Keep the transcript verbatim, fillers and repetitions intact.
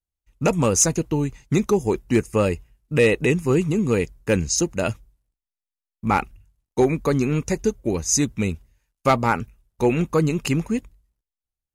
đã mở ra cho tôi những cơ hội tuyệt vời để đến với những người cần giúp đỡ. Bạn cũng có những thách thức của riêng mình, và bạn cũng có những khiếm khuyết.